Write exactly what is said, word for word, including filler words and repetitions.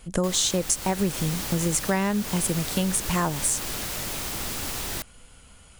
those ships, everything was as grand as in a king's palace.